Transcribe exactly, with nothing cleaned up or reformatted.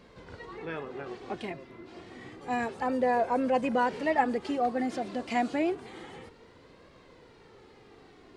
Okay. Uh, I'm the I'm Radhi Bartlett. I'm the key organizer of the campaign.